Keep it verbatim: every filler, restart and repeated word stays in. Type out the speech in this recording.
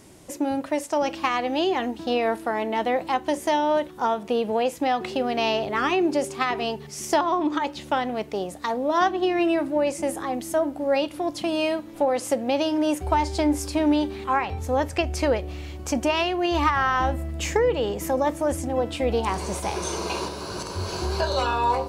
Moon Crystal Academy. I'm here for another episode of the voicemail Q and A, and I'm just having so much fun with these. I love hearing your voices. I'm so grateful to you for submitting these questions to me. All right, so let's get to it. Today we have Trudy, so let's listen to what Trudy has to say. Hello,